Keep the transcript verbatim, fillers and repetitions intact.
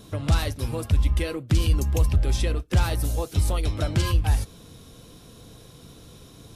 Mais no rosto de querubim, no posto teu cheiro traz um outro sonho pra mim.